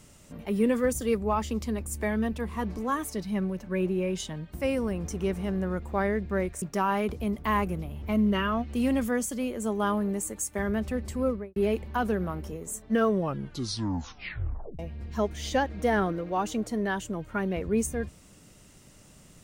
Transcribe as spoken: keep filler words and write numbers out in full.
A University of Washington experimenter had blasted him with radiation, failing to give him the required breaks. He died in agony. And now, the university is allowing this experimenter to irradiate other monkeys. No one deserved you. Help shut down the Washington National Primate Research